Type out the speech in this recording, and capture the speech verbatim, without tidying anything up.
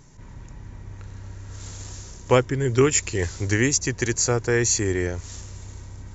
папины дочки двести тридцатая серия